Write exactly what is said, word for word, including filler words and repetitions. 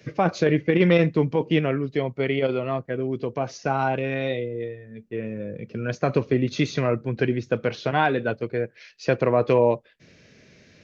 faccia riferimento un pochino all'ultimo periodo, no, che ha dovuto passare, e che, che non è stato felicissimo dal punto di vista personale, dato che si è trovato